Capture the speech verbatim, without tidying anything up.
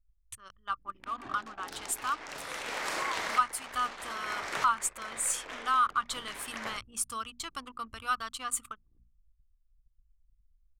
la Polinom anul acesta. V-ați uitat astăzi la acele filme istorice, pentru că în perioada aceea se făceau